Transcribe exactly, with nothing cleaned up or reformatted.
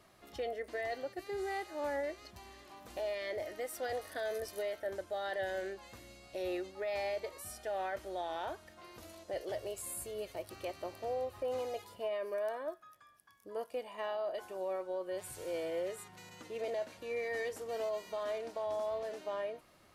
gingerbread. Look at the red heart. And this one comes with, on the bottom, a red star block. But let me see if I could get the whole thing in the camera. Look at how adorable this is. Even up here is a little vine ball and vine.